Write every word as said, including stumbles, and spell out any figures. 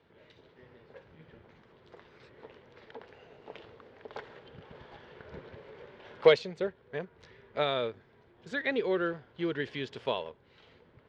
Question, sir, ma'am? Uh, is there any order you would refuse to follow?